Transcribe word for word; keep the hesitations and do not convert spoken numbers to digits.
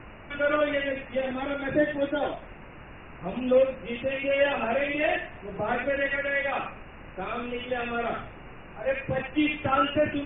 करो, ये ये हमारा मैसेज पहुंचाओ। हम लोग जीतेंगे या हारेंगे वो बाद में देखा जाएगा, काम नहीं किया हमारा। अरे पच्चीस साल से